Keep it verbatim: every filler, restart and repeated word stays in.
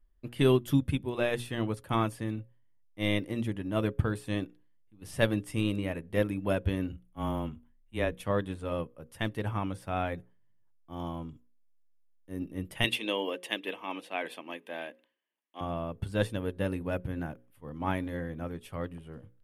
killed two people last year in Wisconsin and injured another person. He was seventeen. He had a deadly weapon. Um, he had charges of attempted homicide, um, in, intentional attempted homicide or something like that, uh, possession of a deadly weapon for a minor, and other charges are